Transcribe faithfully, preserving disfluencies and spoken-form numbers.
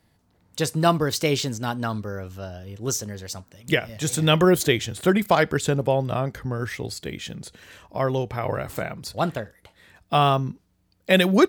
Just number of stations, not number of uh, listeners or something. Yeah, yeah just yeah. a number of stations. thirty-five percent of all non-commercial stations are low-power F Ms. One-third. Um, and it would